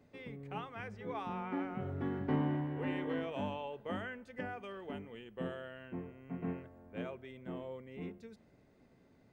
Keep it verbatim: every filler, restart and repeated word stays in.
Come as you are. We will all burn together when we burn. There'll be no need to